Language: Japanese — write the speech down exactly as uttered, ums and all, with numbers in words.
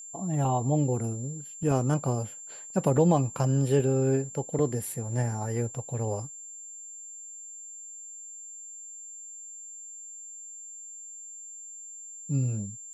いや、モンゴル、いや、なんか、やっぱロマン感じるところですよね、ああいうところは。うん。